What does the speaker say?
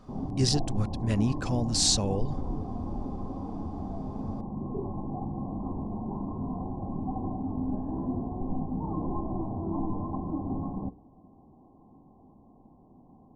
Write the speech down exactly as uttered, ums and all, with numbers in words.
Is it what many call the soul?